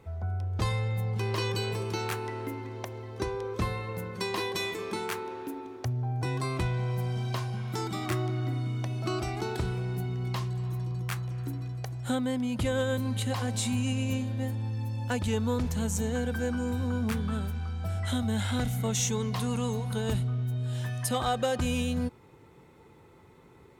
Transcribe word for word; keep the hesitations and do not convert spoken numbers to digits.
همه میگن که عجیبه اگه منتظر بمونم، همه حرفاشون دروغه تا ابد این